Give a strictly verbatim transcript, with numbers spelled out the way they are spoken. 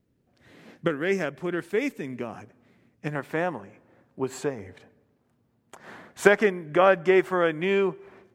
But Rahab put her faith in God, and her family was saved. Second, God gave her a new